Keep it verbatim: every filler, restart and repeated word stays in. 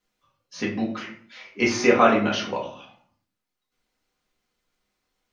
Ses boucles, et serra les mâchoires.